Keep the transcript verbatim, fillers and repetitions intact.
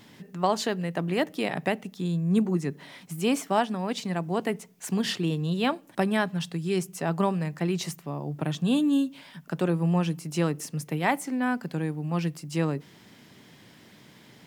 Волшебной таблетки, опять-таки, не будет. Здесь важно очень работать с мышлением. Понятно, что есть огромное количество упражнений, которые вы можете делать самостоятельно, которые вы можете делать